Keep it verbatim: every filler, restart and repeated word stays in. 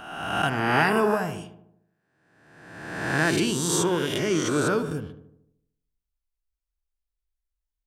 and ran away. And he saw the gate was open.